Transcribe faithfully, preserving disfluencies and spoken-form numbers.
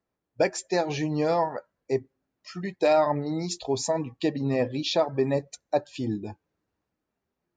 Baxter junior est plus tard ministre au sein du cabinet Richard Bennett Hatfield.